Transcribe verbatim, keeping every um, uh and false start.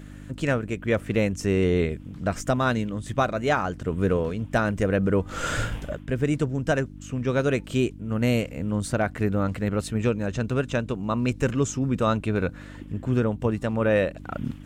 Macchina, perché qui a Firenze da stamani non si parla di altro, ovvero in tanti avrebbero preferito puntare su un giocatore che non è e non sarà, credo, anche nei prossimi giorni al cento per cento, ma metterlo subito anche per incutere un po' di timore